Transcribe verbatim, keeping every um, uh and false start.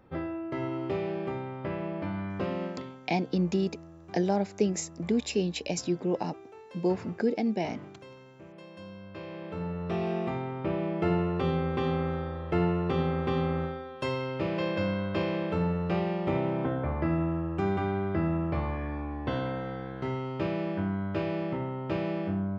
And indeed, a lot of things do change as you grow up, both good and bad.